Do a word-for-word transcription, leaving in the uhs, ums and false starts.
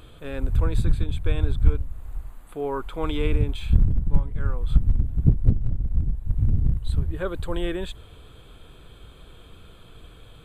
and the twenty-six inch span is good for twenty-eight inch long arrows. So if you have a twenty-eight inch